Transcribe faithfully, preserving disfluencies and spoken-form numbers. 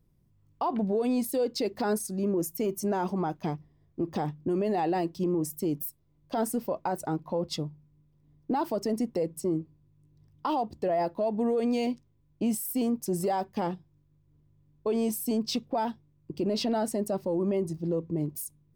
Ọ bụbu onye isi oche kansụl Imo steeti na-ahụ maka nka na omenala nke Imo State, Council for Arts and Culture. N'afọ twenty thirteen, a họpụtara ya ka ọ bụrụ onye isi ntụziaka onye isi nchịkwa nke National Center for Women Development.